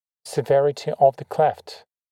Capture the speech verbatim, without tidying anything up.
severity of the cleft